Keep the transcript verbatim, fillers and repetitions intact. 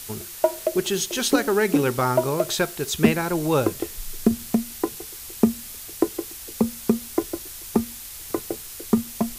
which is just like a regular bongo except it's made out of wood.